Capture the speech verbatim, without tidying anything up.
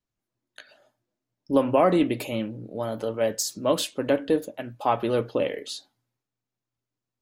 Lombardi became one of the Reds' most productive and popular players.